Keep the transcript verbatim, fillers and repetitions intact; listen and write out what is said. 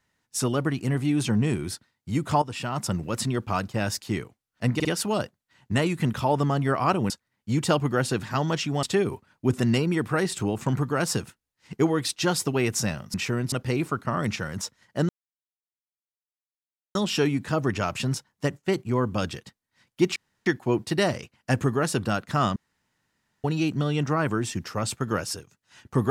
Celebrity interviews or news, you call the shots on what's in your podcast queue. And guess what? Now you can call them on your auto. You tell Progressive how much you want to with the Name Your Price tool from Progressive. It works just the way it sounds. Insurance to pay for car insurance, and they'll show you coverage options that fit your budget. Get your quote today at Progressive dot com. twenty-eight million drivers who trust Progressive. Progressive